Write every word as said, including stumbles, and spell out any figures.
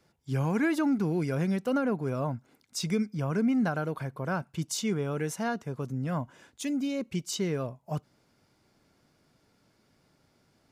열흘 정도 여행을 떠나려고요. 지금 여름인 나라로 갈 거라 비치웨어를 사야 되거든요. 쭌디의 비치웨어 어...